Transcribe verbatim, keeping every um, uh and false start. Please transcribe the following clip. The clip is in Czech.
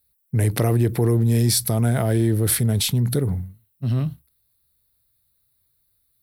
nejpravděpodobněji stane i ve finančním trhu. Mm-hmm.